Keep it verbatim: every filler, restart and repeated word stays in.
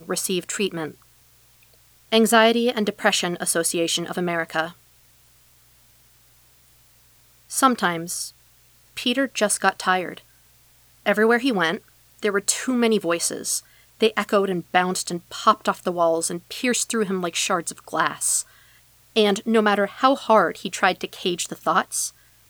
receive treatment. Anxiety and Depression Association of America. Sometimes, Peter just got tired. Everywhere he went, there were too many voices. They echoed and bounced and popped off the walls and pierced through him like shards of glass. And no matter how hard he tried to cage the thoughts,